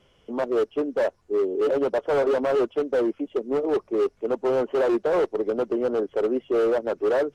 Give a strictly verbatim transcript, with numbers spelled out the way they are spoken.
más de ochenta, eh, el año pasado había más de ochenta edificios nuevos que, que no podían ser habitados porque no tenían el servicio de gas natural.